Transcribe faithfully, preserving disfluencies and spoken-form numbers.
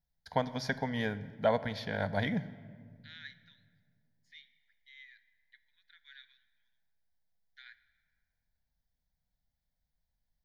Quando você comia, dava pra encher a barriga? Ah, então, sim, porque eu como eu trabalhava no tá,